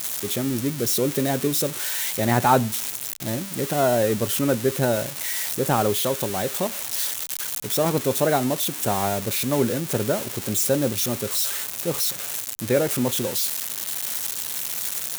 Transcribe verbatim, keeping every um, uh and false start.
الشامبيونز ليج، بس قلت ان هي هتوصل يعني هتعدي فاهم. لقيتها برشلونه اديتها اديتها على وشها وطلعتها. وبصراحه كنت بتفرج على الماتش بتاع برشلونه والانتر ده، وكنت مستني برشلونه تخسر تخسر. انت ايه رايك في الماتش ده اصلا؟